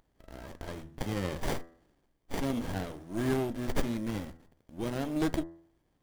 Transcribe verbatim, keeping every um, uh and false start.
I guess somehow reeled this team in. What I'm looking